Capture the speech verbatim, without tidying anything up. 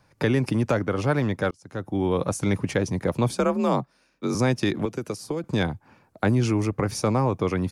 Коленки не так дрожали, мне кажется, как у остальных участников. Но все равно, знаете, вот эта сотня, они же уже профессионалы тоже, они